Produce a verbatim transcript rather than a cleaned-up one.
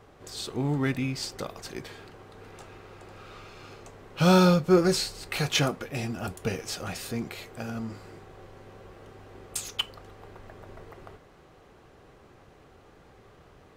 It's already started. Uh, but let's catch up in a bit, I think. Um,